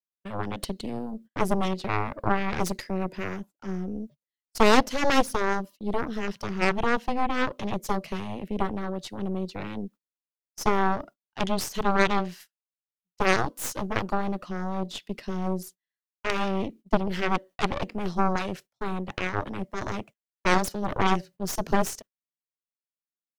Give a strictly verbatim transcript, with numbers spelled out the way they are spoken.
I wanted to do as a major or as a career path. Um, so I tell myself, you don't have to have it all figured out, and it's okay if you don't know what you want to major in. So I just had a lot of doubts about going to college because I didn't have it like my whole life planned out, and I felt like that was what life was supposed to